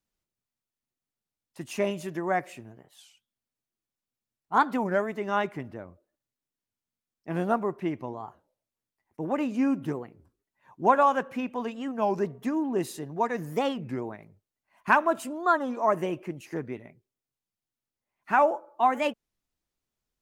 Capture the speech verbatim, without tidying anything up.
to change the direction of this. I'm doing everything I can do. And a number of people are. But what are you doing? What are the people that you know that do listen? What are they doing? How much money are they contributing? How are they